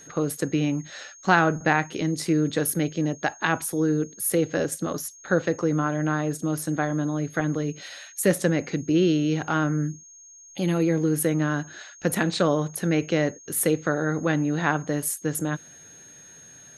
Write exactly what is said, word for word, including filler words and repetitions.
opposed to being plowed back into just making it the absolute safest, most perfectly modernized, most environmentally friendly system it could be. Um, you know, you're losing a potential to make it safer when you have this, this massive